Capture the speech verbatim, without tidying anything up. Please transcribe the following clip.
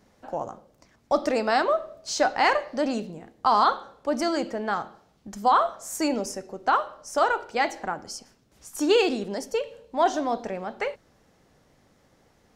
кола. Отримаємо, що r дорівнює а поділити на два синуси кута сорок п'ять градусів. З цієї рівності можемо отримати